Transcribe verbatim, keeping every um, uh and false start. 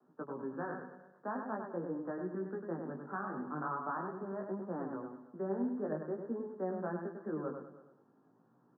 Dessert. Start by saving thirty-three percent with Prime on all body care and candles. Then get a fifteen stem bunch of tulips.